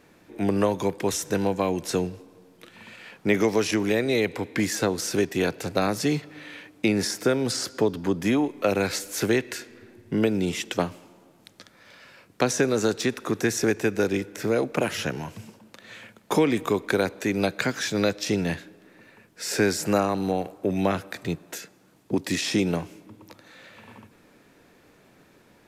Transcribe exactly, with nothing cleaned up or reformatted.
mnogo posnemovalcev. Njegovo življenje je popisal sveti Atanazij in s tem spodbudil razcvet meništva. Pa se na začetku te svete daritve vprašamo, kolikokrat in na kakšne načine se znamo umakniti v tišino.